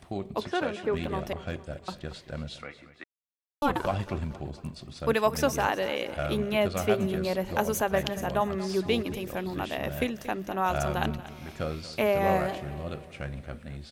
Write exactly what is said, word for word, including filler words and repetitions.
importance of social media. I hope that's just demonstrated. Vital importance of social och det var också så här, um, inget tvingningar, alltså så här, verkligen så här, de gjorde ingenting förrän hon hade fyllt femton och allt sånt där. Because there are actually a lot of training companies